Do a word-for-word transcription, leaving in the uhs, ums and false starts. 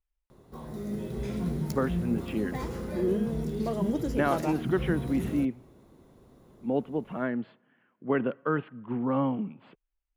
burst into tears. Now, in the scriptures, we see multiple times where the earth groans